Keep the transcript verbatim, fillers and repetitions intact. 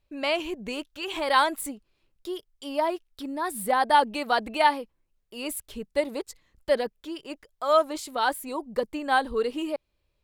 ਮੈਂ ਇਹ ਦੇਖ ਕੇ ਹੈਰਾਨ ਸੀ ਕੀ ਏ ਆਈ ਕਿੰਨਾ ਜ਼ਿਆਦਾ ਅੱਗੇ ਵਧ ਗਿਆ ਹੈ। ਇਸ ਖੇਤਰ ਵਿੱਚ ਤਰੱਕੀ ਇੱਕ ਅਵਿਸ਼ਵਾਸ਼ਯੋਗ ਗਤੀ ਨਾਲ ਹੋ ਰਹੀ ਹੈ।